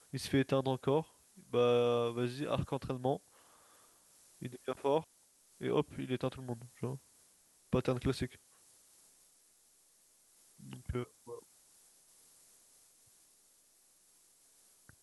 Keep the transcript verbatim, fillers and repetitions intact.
Il se fait éteindre encore. Bah, vas-y, arc entraînement. Il devient fort. Et hop, il éteint tout le monde. Tu vois. Pattern classique. Donc, euh, voilà.